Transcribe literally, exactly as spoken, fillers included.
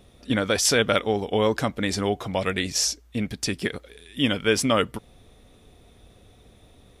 you know, they say about all the oil companies and all commodities in particular, you know, there's no